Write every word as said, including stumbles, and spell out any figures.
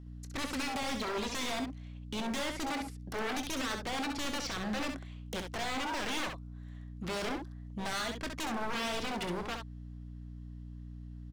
പ്രസിഡന്റായി ജോലി ചെയ്യാൻ ഇന്ത്യ സിമന്റ്സ് ധോണിക്ക് വാഗ്ദാനം ചെയ്ത ശമ്പളം എത്രയാണെന്ന് അറിയോ? വെറും നാൽപ്പത്തി മൂവായിരം രൂപ.